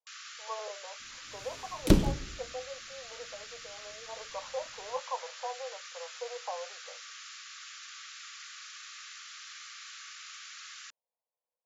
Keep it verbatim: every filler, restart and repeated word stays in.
Bueno, teléfono mensajes que tengo el timbre y parece que no me vino a recoger. Seguimos conversando de nuestras series favoritas.